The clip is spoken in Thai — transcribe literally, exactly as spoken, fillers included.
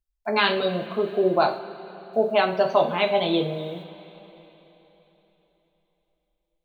งานมึงคือกูแบบกูพยายามจะส่งให้ภายในเย็นนี้